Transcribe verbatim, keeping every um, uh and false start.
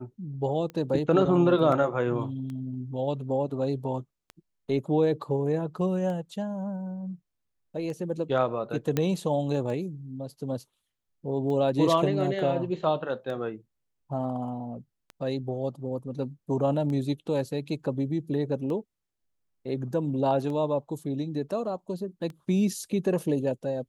बहुत है भाई इतना पुराना सुंदर तो। गाना है भाई वो। हम्म, बहुत बहुत भाई बहुत। एक वो है खोया खोया चांद। भाई ऐसे मतलब क्या बात है। कितने ही सॉन्ग है भाई। मस्त मस्त। वो वो राजेश पुराने खन्ना गाने का। आज भी साथ रहते हैं भाई। हाँ भाई बहुत बहुत मतलब पुराना म्यूजिक तो ऐसा है कि कभी भी प्ले कर लो एकदम लाजवाब आपको फीलिंग देता है और आपको ऐसे लाइक पीस की तरफ ले जाता है